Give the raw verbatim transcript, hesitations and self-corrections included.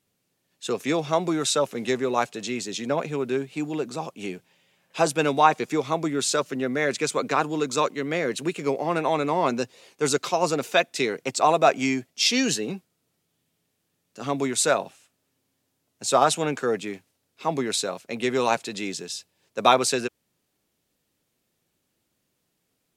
So if you'll humble yourself and give your life to Jesus, you know what he will do? He will exalt you. Husband and wife, if you'll humble yourself in your marriage, guess what? God will exalt your marriage. We could go on and on and on. The, there's a cause and effect here. It's all about you choosing to humble yourself. And so I just want to encourage you, humble yourself and give your life to Jesus. The Bible says that